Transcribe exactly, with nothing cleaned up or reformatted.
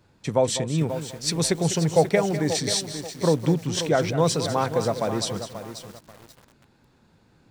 ativar o sininho. Se você consome qualquer um desses produtos que as nossas marcas apareçam aqui.